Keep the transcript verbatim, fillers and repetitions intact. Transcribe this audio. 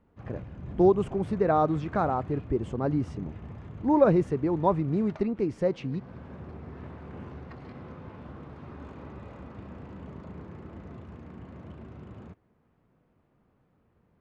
todos considerados de caráter personalíssimo. Lula recebeu nove mil e trinta e sete itens.